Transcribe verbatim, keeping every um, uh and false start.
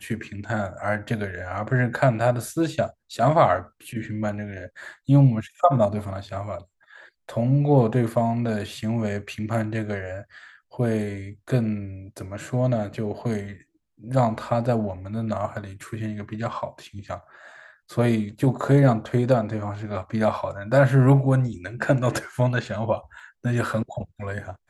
去评判而这个人，而不是看他的思想想法而去评判这个人，因为我们是看不到对方的想法的。通过对方的行为评判这个人，会更怎么说呢？就会让他在我们的脑海里出现一个比较好的形象，所以就可以让推断对方是个比较好的人。但是如果你能看到对方的想法，那就很恐怖了呀。